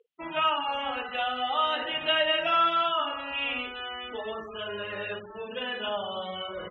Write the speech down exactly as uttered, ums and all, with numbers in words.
राजा हृदय राखी कौशलपुर राज।